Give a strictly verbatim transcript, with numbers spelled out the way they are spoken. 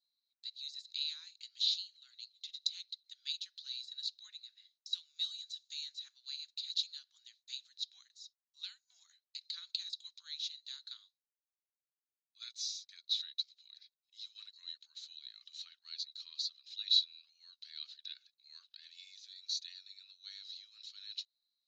that uses A I and machine learning to detect the major plays in a sporting event, so millions of fans have a way of catching up on their favorite sports. Learn more at Comcast Corporation dot com. Let's get straight to the point. You want to grow your portfolio to fight rising costs of inflation or pay off your debt, or anything standing in the way of you and financial...